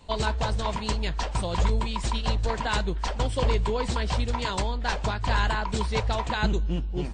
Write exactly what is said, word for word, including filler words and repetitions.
Lá com as novinha, só de uísque importado. Não sou D dois, mas tiro minha onda com a cara do Z calcado.